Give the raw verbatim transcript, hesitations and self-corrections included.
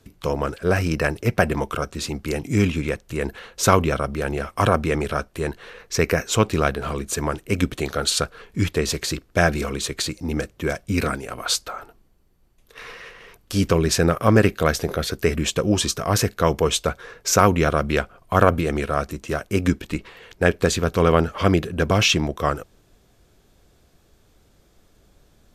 liittouman Lähi-idän epädemokraattisimpien öljyjättien Saudi-Arabian ja Arabiemiraattien sekä sotilaiden hallitseman Egyptin kanssa yhteiseksi pääviholliseksi nimettyä Irania vastaan. Kiitollisena amerikkalaisten kanssa tehdyistä uusista asekaupoista Saudi-Arabia, Arabiemiraatit ja Egypti näyttäisivät olevan Hamid Dabashin mukaan